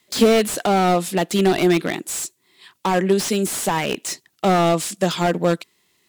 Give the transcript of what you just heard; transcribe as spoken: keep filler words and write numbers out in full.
kids of Latino immigrants are losing sight of the hard work